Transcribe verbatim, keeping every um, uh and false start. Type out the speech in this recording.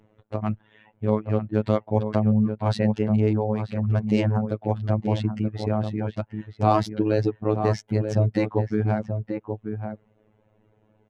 Jo, jo, jota kohtaan mun asenteeni ei ole oikein. Mä teen häntä kohtaan positiivisia asioita. Taas tulee se protesti, että se on tekopyhä.